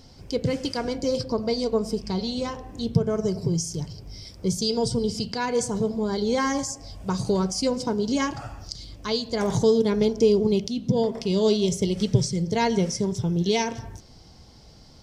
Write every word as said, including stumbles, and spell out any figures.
que prácticamente es convenio con Fiscalía y por orden judicial. Decidimos unificar esas dos modalidades bajo acción familiar. Ahí trabajó duramente un equipo que hoy es el equipo central de acción familiar.